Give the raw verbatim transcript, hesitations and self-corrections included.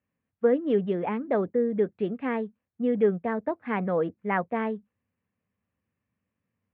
Với nhiều dự án đầu tư được triển khai, như đường cao tốc Hà Nội, Lào Cai,